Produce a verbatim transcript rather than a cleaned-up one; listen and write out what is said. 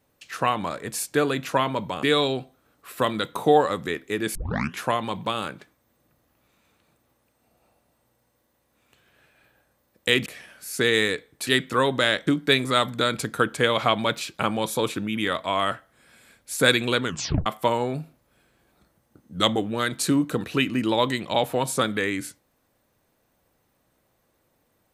trauma. It's still a trauma bond. Still, from the core of it, it is a trauma bond. A said, J Throwback, two things I've done to curtail how much I'm on social media are setting limits on my phone. Number one, two, completely logging off on Sundays.